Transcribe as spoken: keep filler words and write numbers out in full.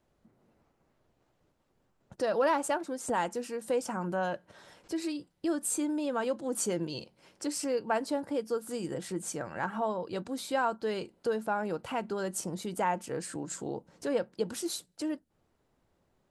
对，我俩相处起来就是非常的，就是又亲密嘛，又不亲密，就是完全可以做自己的事情，然后也不需要对对方有太多的情绪价值的输出，就也也不是需就是